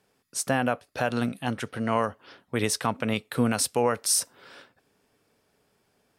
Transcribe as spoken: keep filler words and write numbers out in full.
stand-up paddling entrepreneur with his company Kuna Sports.